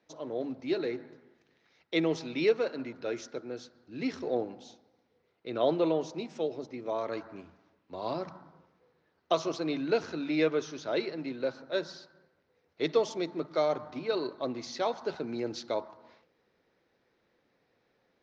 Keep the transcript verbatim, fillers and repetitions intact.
aan hom deel het, en ons lewe in die duisternis, lieg ons, en handel ons nie volgens die waarheid nie. Maar, as ons in die lig lewe soos hy in die lig is, het ons met mekaar deel aan dieselfde gemeenskap,